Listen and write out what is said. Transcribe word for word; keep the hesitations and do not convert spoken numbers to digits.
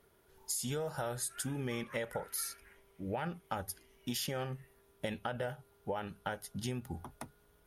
Seoul has two main airports, one at Incheon and other one at Gimpo.